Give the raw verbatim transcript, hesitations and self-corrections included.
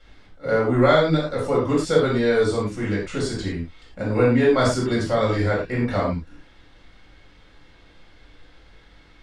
Uh, we ran for a good seven years on free electricity, and when me and my siblings finally had income,